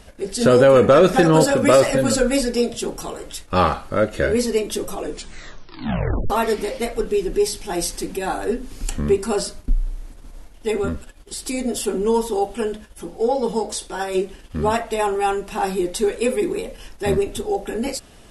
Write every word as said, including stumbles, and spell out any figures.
So they were both in Auckland? Both it was a residential college. Ah, okay. A residential college. I decided that that would be the best place to go hmm. because there were hmm. students from North Auckland, from all the Hawke's Bay, hmm. right down around Pāhia Tua, everywhere. They hmm. went to Auckland. That's